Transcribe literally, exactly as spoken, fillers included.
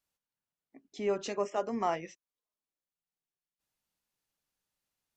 que eu tinha gostado mais.